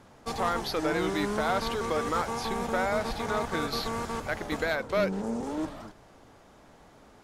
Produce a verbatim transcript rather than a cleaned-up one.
time so that it would be faster, but not too fast, you know, because that could be bad. But